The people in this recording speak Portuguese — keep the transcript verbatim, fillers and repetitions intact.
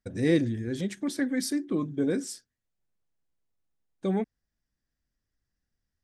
dele, a gente consegue ver isso aí tudo, beleza? Então vamos